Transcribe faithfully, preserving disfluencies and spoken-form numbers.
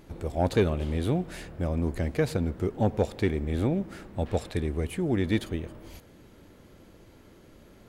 Ça peut rentrer dans les maisons, mais en aucun cas ça ne peut emporter les maisons, emporter les voitures ou les détruire.